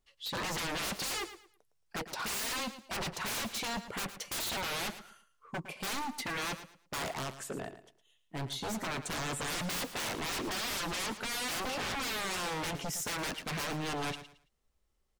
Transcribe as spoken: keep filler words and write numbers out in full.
She is a writer, a Thai, and a Tai Chi practitioner who came to it by accident. And she's going to tell us all about that right now. Welcome. Thank you so much for having me on your